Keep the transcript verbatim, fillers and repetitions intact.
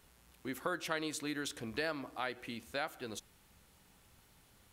We've heard Chinese leaders condemn I P theft in the